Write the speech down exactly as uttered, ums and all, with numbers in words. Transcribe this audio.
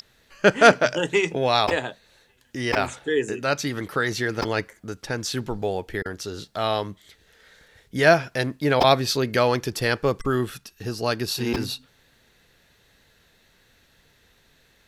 Wow. Yeah. Yeah. That's crazy. That's even crazier than like the ten Super Bowl appearances. Um, yeah. And, you know, obviously going to Tampa proved his legacy mm-hmm. is